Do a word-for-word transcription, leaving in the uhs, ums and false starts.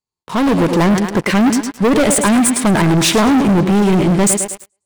Hollywoodland bekannt, wurde es einst von einem schlauen Immobilieninvestor